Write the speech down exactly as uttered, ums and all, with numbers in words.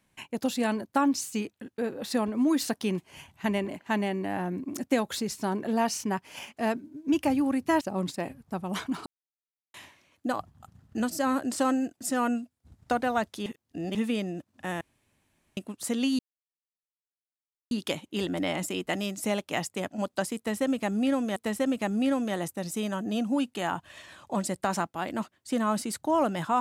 Ja tosiaan tanssi, se on muissakin hänen, hänen teoksissaan läsnä. Mikä juuri tässä on se tavallaan? No, no se, on, se, on, se on todellakin hyvin, äh, niin kuin se liike ilmenee siitä niin selkeästi, mutta sitten se, mikä minun, se, mikä minun mielestäni siinä on niin huikeaa, on se tasapaino. Siinä on siis kolme hahmoa.